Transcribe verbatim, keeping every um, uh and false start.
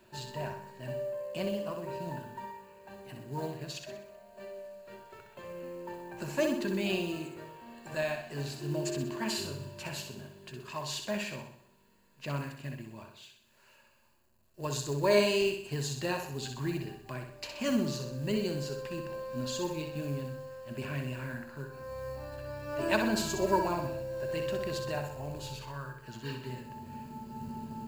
his death than any other human in world history. The thing to me that is the most impressive testament to how special John F. Kennedy was, was the way his death was greeted by tens of millions of people in the Soviet Union and behind the Iron Curtain. The evidence is overwhelming that they took his death almost as hard as we did.